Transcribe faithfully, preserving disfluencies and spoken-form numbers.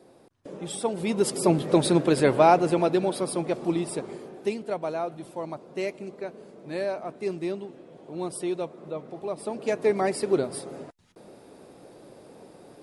Isso são vidas que são, estão sendo preservadas, é uma demonstração que a polícia tem trabalhado de forma técnica, né, atendendo um anseio da, da população, que é ter mais segurança.